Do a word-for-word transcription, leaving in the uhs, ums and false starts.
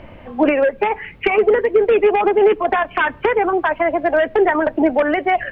গুলি রয়েছে সেইগুলোতে কিন্তু ইতিমধ্যে তিনি প্রচার সারছেন এবং তার সাথে সাথে রয়েছেন যেমনটা তুমি বললে যে